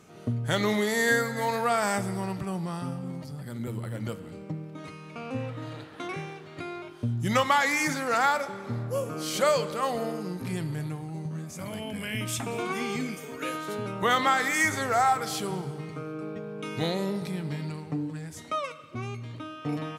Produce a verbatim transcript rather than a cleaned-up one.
And the wind's gonna rise and gonna blow my arms. I got another, I got another one. You know my easy rider, sure don't give me no rest. Oh like man, she won't give you no rest. Well, my easy rider sure won't give me no rest.